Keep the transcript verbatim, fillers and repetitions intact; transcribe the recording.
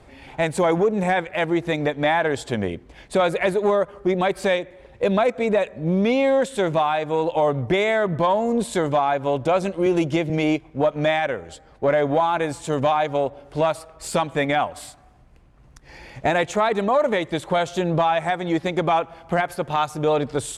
And so I wouldn't have everything that matters to me. So as, as it were, we might say, it might be that mere survival or bare bones survival doesn't really give me what matters. What I want is survival plus something else. And I tried to motivate this question by having you think about perhaps the possibility that the